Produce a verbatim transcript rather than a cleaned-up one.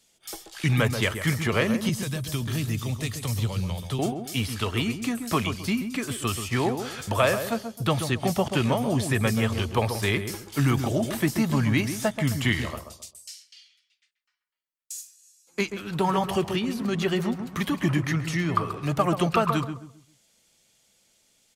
Une matière culturelle qui s'adapte au gré des contextes environnementaux, historiques, politiques, sociaux, bref, dans ses comportements ou ses manières de penser, le groupe fait évoluer sa culture. Et dans l'entreprise, me direz-vous, plutôt que de culture, ne parle-t-on pas de